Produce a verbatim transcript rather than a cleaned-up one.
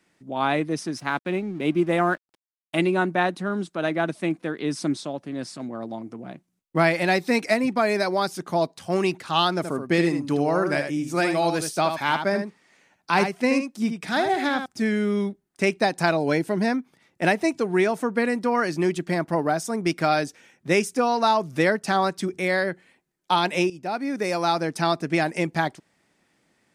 why this is happening. Maybe they aren't ending on bad terms, but I got to think there is some saltiness somewhere along the way. Right. And I think anybody that wants to call Tony Khan the, the forbidden, forbidden door, door, that he's letting all this stuff happen, happen I think you kind of have to take that title away from him. And I think the real forbidden door is New Japan Pro Wrestling, because they still allow their talent to air on A E W. They allow their talent to be on Impact.